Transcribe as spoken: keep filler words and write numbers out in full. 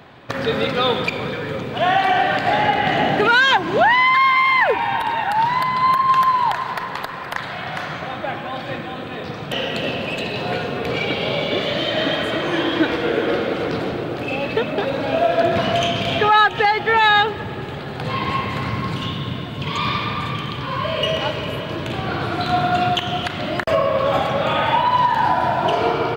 Sydney, go! Come on! Woo! Come on, Pedro!